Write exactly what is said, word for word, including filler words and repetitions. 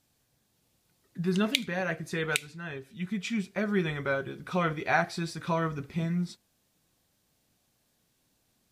There's nothing bad I could say about this knife. You could choose everything about it. The color of the axis, the color of the pins.